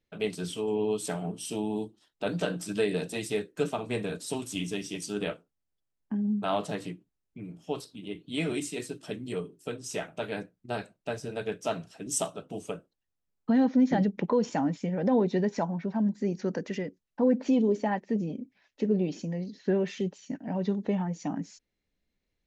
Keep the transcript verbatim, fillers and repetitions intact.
面子书、小红书等等之类的这些各方面的收集这些资料，嗯然后再去嗯，或者也也有一些是朋友分享，大概那但是那个占很少的部分。朋友分享就不够详细是吧？但我觉得小红书他们自己做的就是他会记录下自己这个旅行的所有事情，然后就非常详细。